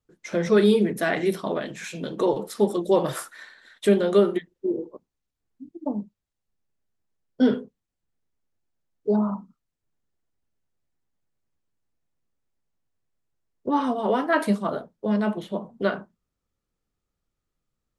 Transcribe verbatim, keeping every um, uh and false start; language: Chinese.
纯说英语在立陶宛就是能够凑合过吗？就是能够旅游。嗯，哇哇哇哇，那挺好的，哇，那不错，那